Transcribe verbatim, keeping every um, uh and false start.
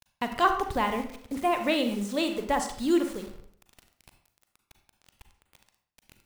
I've got the platter, and that rain has laid the dust beautifully.